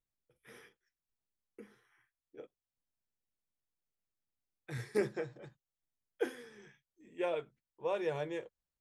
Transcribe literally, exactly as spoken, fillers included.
Ya, ya var ya hani